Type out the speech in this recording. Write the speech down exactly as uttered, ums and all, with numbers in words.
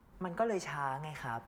มันก็เลยช้าไงครับ